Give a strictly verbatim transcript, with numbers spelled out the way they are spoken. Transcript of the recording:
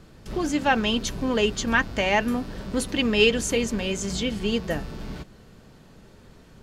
exclusivamente com leite materno nos primeiros seis meses de vida.